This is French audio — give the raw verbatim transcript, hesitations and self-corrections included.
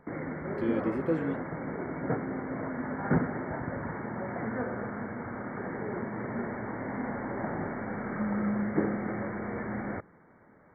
de, des États-Unis.